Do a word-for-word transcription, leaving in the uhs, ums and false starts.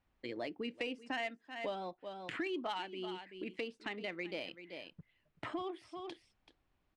Like we FaceTime, well, well pre-Bobby, we FaceTimed every day. Post